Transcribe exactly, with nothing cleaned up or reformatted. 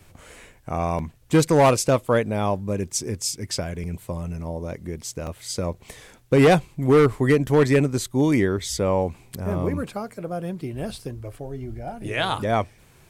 um, just a lot of stuff right now, but it's it's exciting and fun and all that good stuff. So, but yeah, we're we're getting towards the end of the school year. So um, yeah, we were talking about empty nesting before you got here. Yeah, yeah.